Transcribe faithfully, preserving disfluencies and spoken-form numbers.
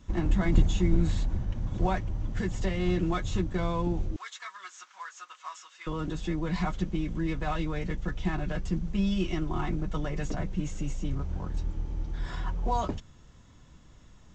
and trying to choose what could stay and what should go. Which government supports of the fossil fuel industry would have to be reevaluated for Canada to be in line with the latest I P C C report? Well,